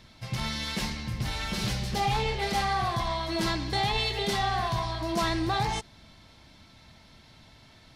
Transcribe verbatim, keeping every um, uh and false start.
Baby love, my baby love, why must